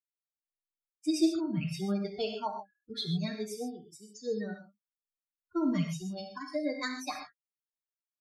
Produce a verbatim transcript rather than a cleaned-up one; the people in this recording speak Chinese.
这些购买行为的背后有什么样的心理机制呢？购买行为发生的当下，